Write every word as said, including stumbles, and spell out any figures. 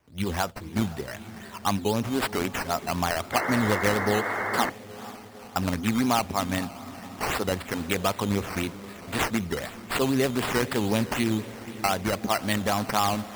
You have to leave there. I'm going to the States. Uh, my apartment is available. Come. I'm going to give you my apartment so that you can get back on your feet. Just leave there. So we left the circle. We went to uh, the apartment downtown.